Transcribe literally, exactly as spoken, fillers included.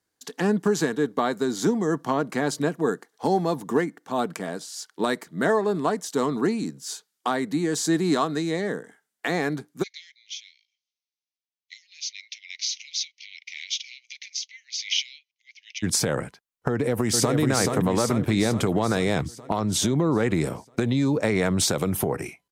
and presented by the Zoomer Podcast Network, home of great podcasts like Marilyn Lightstone Reads, Idea City on the Air, and The Garden Show. You're listening to an exclusive podcast of The Conspiracy Show with Richard Syrett. Heard every Heard Sunday every night Sunday, from eleven p.m. to one a.m. on Zoomer Radio, the new A M seven forty.